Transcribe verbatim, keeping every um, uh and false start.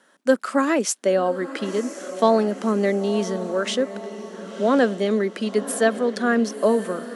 "The Christ," they all repeated, falling upon their knees in worship. One of them repeated several times over,